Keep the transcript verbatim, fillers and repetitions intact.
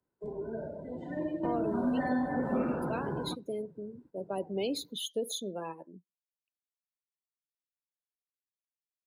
Ofrûne wike gebeurde twa ynsidinten dêrby minsken stutsen waarden.